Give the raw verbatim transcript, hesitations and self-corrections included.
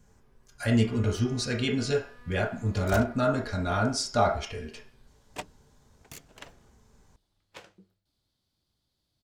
Einige Untersuchungsergebnisse werden unter Landnahme Kanaans dargestellt.